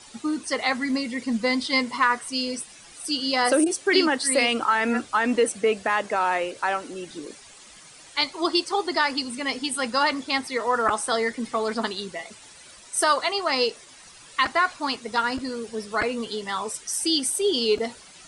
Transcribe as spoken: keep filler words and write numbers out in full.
booths at every major convention, PAX East, C E S. So he's pretty E three. Much saying, I'm I'm this big bad guy, I don't need you. And, well, he told the guy he was gonna, he's like, go ahead and cancel your order, I'll sell your controllers on eBay. So anyway, at that point, the guy who was writing the emails C C'd